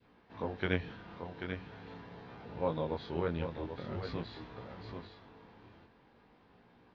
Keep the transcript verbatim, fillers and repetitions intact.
Como querer, como querer. Oh, no lo sube ni a puta, eso es- eso es-